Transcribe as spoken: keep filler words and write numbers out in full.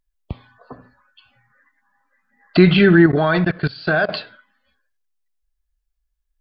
Did you rewind the cassette?